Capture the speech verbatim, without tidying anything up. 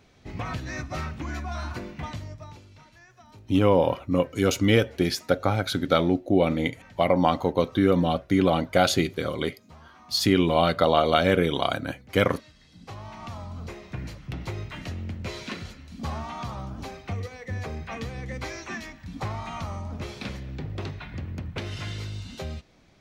Joo, no jos miettii sitä kahdeksankymmentälukua, niin varmaan koko työmaatilan käsite oli silloin aika lailla erilainen. Kerro.